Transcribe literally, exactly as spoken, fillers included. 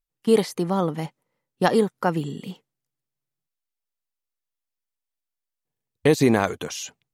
Kirsti Valve ja Ilkka Villi. Esinäytös.